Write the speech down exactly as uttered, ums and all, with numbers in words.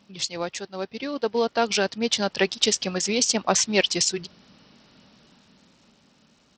нынешнего отчетного периода было также отмечено трагическим известием о смерти судьи